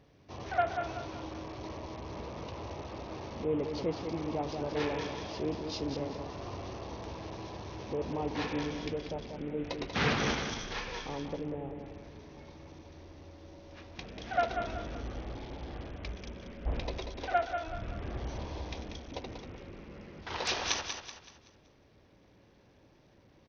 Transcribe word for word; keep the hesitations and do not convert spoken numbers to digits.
Böyle keskin virajlarıyla şehir içinde normal bir süre sarfıyla andırmaya